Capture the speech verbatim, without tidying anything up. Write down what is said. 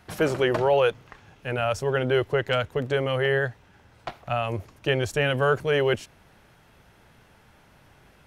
physically roll it. And uh, so we're going to do a quick, uh, quick demo here. Um, getting to stand it vertically, which